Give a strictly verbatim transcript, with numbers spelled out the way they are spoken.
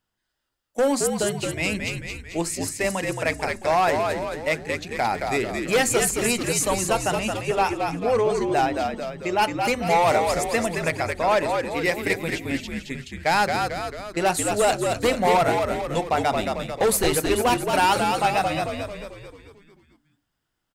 Constantemente, o sistema de precatório é criticado. E essas críticas são exatamente pela morosidade, pela demora. O sistema de precatório ele é frequentemente criticado pela sua demora no pagamento, ou seja, pelo atraso no pagamento.